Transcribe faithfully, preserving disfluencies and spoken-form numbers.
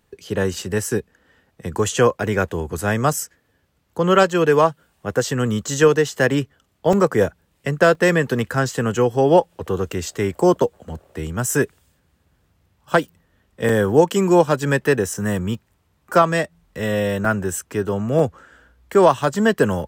平石です。ご視聴ありがとうございます。このラジオでは私の日常でしたり、音楽やエンターテインメントに関しての情報をお届けしていこうと思っています。はい、えー、ウォーキングを始めてですね、みっかめ、えー、なんですけども、今日は初めての